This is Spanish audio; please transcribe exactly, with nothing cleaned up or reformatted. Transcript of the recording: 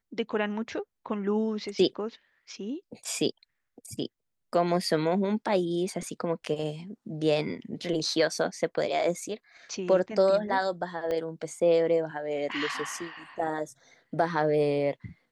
¿Decoran mucho? ¿Con luces y Sí, cosas? ¿Sí? sí, sí. Como somos un país así como que bien religioso, se podría decir, Sí, por te todos entiendo. lados vas a ver un pesebre, vas a ver Ah, lucecitas, vas a ver